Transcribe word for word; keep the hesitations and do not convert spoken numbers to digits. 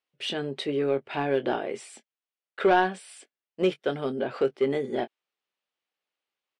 To Your Paradise. Crass nittonhundrasjuttionio.